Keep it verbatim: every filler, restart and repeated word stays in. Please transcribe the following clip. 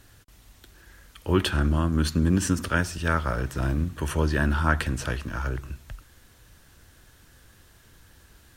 Oldtimer müssen mindestens dreißig Jahre alt sein, bevor sie ein H-Kennzeichen erhalten.